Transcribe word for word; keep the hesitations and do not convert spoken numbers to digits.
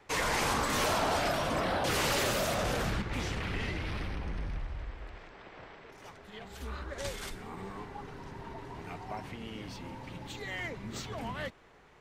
On n'a pas fini ici. Pitié, si on reste...